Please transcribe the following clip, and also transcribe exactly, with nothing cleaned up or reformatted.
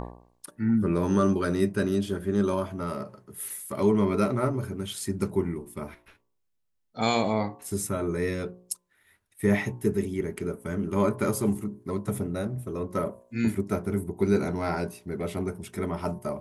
امم. فاللي هم المغنيين التانيين شايفين اللي هو احنا في اول ما بدأنا ما خدناش الصيت ده كله، اه اه. فحاسسها اللي هي فيها حتة غيرة كده، فاهم؟ اللي هو انت اصلا المفروض لو انت فنان، فلو انت امم. المفروض تعترف بكل الانواع عادي، ما يبقاش عندك مشكلة مع حد